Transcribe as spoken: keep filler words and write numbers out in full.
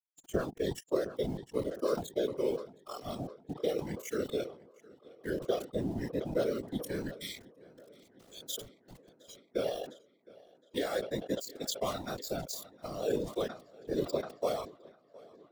term page click and between the current schedule. Um, you gotta make sure that you're adjusting your better features. It's, uh, yeah, I think it's it's fine in that sense. Uh, it is like it is like a cloud.